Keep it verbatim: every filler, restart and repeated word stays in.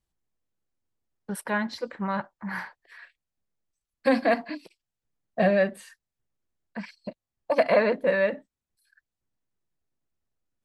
Kıskançlık mı? Evet. Evet, evet.